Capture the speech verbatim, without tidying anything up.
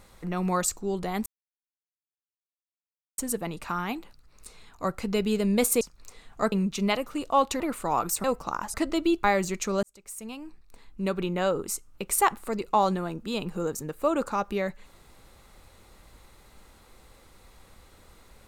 no more school dances of any kind? Or could they be the missing or genetically altered frogs from no class? Could they be Dyer's ritualistic singing? Nobody knows, except for the all-knowing being who lives in the photocopier